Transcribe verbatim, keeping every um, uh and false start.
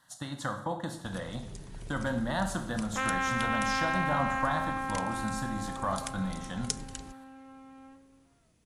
states our focus today, there have been massive demonstrations that have been shutting down traffic flows in cities across the nation.